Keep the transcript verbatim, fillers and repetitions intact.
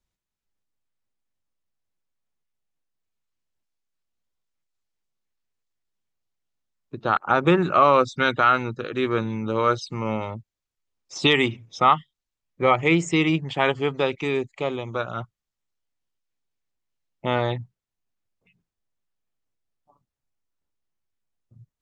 بتاع ابل، اه سمعت عنه تقريبا، اللي هو اسمه سيري صح؟ اللي هو هي سيري، مش عارف يبدأ كده يتكلم بقى. آه.